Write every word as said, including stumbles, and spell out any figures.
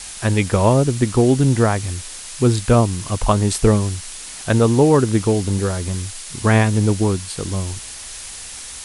And the god of the golden dragon was dumb upon his throne, and the lord of the golden dragon ran in the woods alone.